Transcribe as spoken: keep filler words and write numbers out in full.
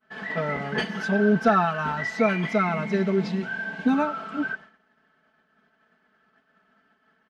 呃葱炸啦、蒜炸啦这些东西，那它